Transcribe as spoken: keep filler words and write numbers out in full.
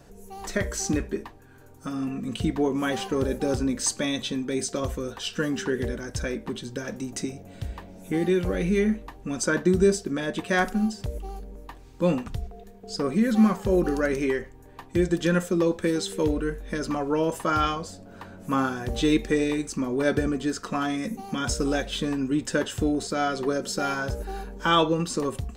text snippet um, in Keyboard Maestro that does an expansion based off a string trigger that I type, which is .dt. Here it is right here. Once I do this, the magic happens. Boom. So here's my folder right here. Here's the Jennifer Lopez folder. Has my raw files, my JPEGs, my web images, client, my selection, retouch full size, web size, album. So if